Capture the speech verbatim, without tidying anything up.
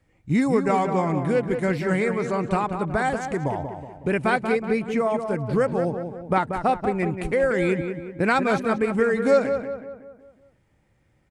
You were doggone good because your head was on top of the basketball. But if I can't beat you off the dribble by cupping and carrying, then I must not be very good.